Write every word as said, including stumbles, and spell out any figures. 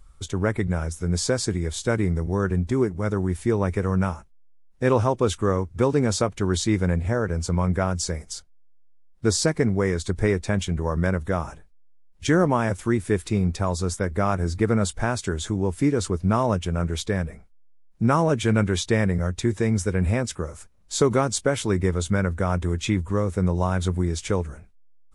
to recognize the necessity of studying the Word and do it whether we feel like it or not. It'll help us grow, building us up to receive an inheritance among God's saints. The second way is to pay attention to our men of God. Jeremiah three fifteen tells us that God has given us pastors who will feed us with knowledge and understanding. Knowledge and understanding are two things that enhance growth, so God specially gave us men of God to achieve growth in the lives of we as children.